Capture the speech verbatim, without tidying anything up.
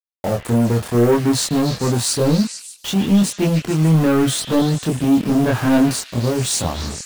Often before listening for the saints, she instinctively knows them to be in the hands of her son.